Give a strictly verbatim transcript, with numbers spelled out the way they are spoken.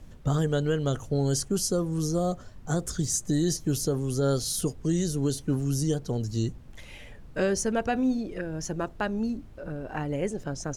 par Emmanuel Macron. Est-ce que ça vous a attristé? Est-ce que ça vous a surprise ou est-ce que vous y attendiez? Euh, ça m'a pas mis, euh, ça m'a pas mis euh, à l'aise. Enfin, ça